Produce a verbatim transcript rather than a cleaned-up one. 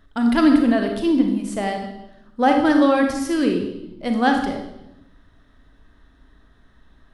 On coming to another kingdom, he said, "Like my lord Tsui," and left it.